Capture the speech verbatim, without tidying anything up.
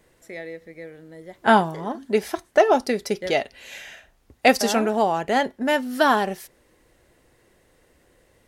Seriefiguren är jättefin. Ja, det fattar jag att du tycker. Eftersom ja. du har den. Men varför?